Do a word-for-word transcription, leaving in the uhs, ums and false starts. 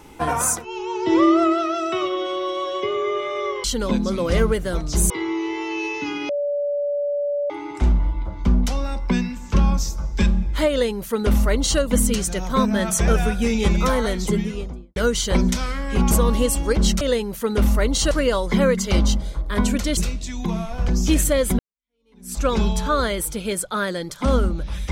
Maloya rhythms. Hailing from the French Overseas Department of Reunion Island in the Indian Ocean, he's on his rich hailing from the French Creole heritage and tradition. He says maintaining strong ties to his island home